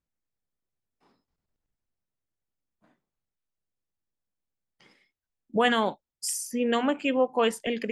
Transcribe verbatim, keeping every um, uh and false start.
Bueno, si no me equivoco, es el